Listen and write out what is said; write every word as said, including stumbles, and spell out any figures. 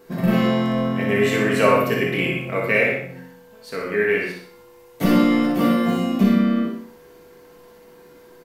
And there's your resolve to the D, okay? So here it is.